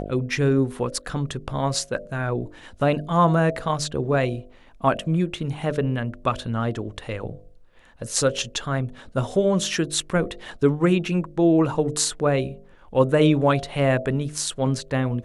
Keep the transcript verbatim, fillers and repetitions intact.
O Jove, what's come to pass that thou thine armour cast away, art mute in heaven and but an idle tale? At such a time the horns should sprout, the raging bull hold sway, or they white hair beneath swan's down